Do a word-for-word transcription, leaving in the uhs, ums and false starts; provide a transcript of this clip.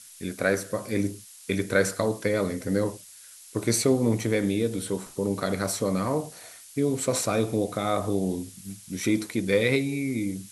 Ele traz, pa- ele, ele traz cautela, entendeu? Porque se eu não tiver medo, se eu for um cara irracional, eu só saio com o carro do jeito que der e